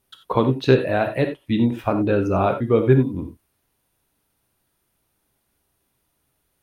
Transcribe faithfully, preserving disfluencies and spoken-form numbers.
Konnte er Edwin van der Sar überwinden.